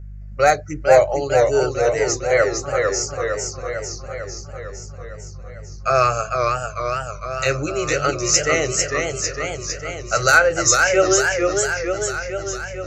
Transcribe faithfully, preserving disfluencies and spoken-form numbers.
Black people Black are only people good for this. Uh, uh, uh, and we need to understand that a lot of this killing, killing, killing, killing, killing.